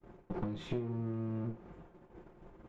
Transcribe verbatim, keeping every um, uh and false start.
consume